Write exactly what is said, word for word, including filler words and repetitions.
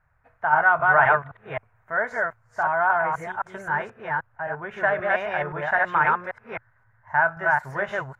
Tara ba? First, Tara, tonight, I wish I may, I wish I might have this wish